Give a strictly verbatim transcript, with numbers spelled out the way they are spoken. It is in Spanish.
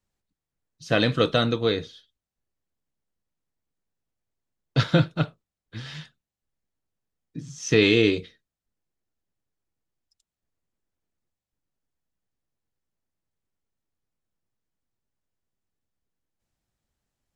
Salen flotando, pues. Sí,